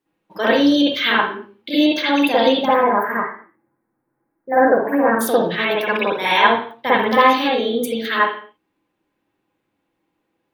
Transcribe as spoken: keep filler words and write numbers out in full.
ก็รีบทำรีบเท่าที่จะรีบได้แล้วค่ะแล้วหนูพยายามส่งภายในกำหนดแล้วแต่มันได้แค่นี้จริงๆครับ